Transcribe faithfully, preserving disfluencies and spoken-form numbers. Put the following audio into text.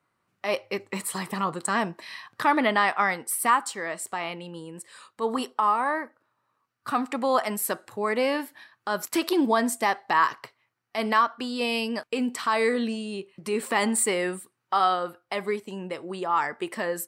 I, it, it's like that all the time. Carmen and I aren't satirists by any means, but we are comfortable and supportive of taking one step back and not being entirely defensive of everything that we are, because